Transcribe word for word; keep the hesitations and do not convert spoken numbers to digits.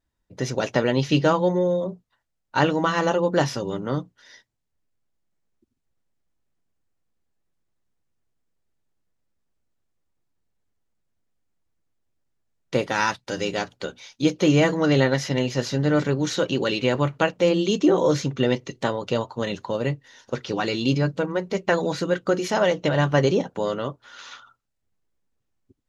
Entonces igual está planificado como algo más a largo plazo, pues, ¿no? Te capto, te capto. ¿Y esta idea como de la nacionalización de los recursos igual iría por parte del litio o simplemente estamos, quedamos como en el cobre? Porque igual el litio actualmente está como súper cotizado en el tema de las baterías, pues, ¿no?